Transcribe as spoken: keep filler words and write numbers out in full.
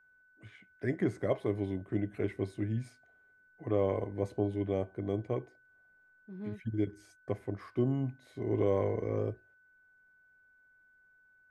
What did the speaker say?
Ich denke, es gab einfach so ein Königreich, was so hieß oder was man so da genannt hat. Wie Mhm. viel jetzt davon stimmt oder